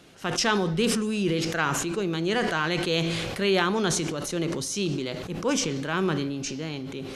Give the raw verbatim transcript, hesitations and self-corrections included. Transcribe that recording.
facciamo defluire il traffico in maniera tale che creiamo una situazione possibile. E poi c'è il dramma degli incidenti.